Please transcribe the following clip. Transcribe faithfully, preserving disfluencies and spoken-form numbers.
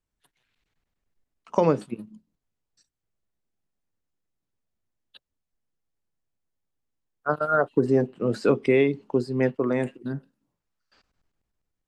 Como assim? Ah, cozinha, ok, cozimento lento, né?